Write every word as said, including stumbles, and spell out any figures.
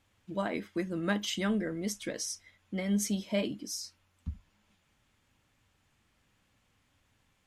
wife with a much younger mistress, Nancy Hayes.